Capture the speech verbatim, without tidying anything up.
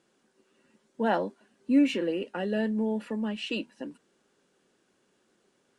Well, usually I learn more from my sheep than